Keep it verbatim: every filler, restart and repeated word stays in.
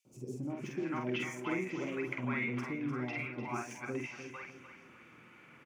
It's an opportunity to skate away from the routine life of this sleep.